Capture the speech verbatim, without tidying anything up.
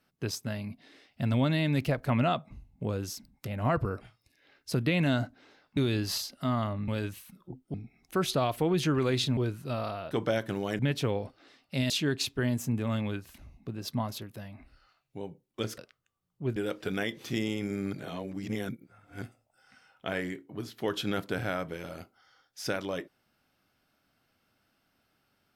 this thing. And the one name that kept coming up was Dana Harper. So Dana, who is um, with, first off, what was your relation with uh, Go back and wind Mitchell, and what's your experience in dealing with, with this monster thing? Well, let's uh, with it up to nineteen. Uh, we I was fortunate enough to have a satellite